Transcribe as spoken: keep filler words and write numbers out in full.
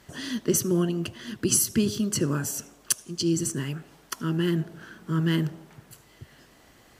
this morning be speaking to us. In Jesus' name, amen. Amen.